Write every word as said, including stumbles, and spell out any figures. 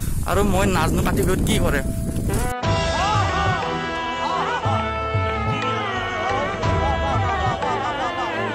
আৰু মই নাজনো কাতি বিহুত কি কৰে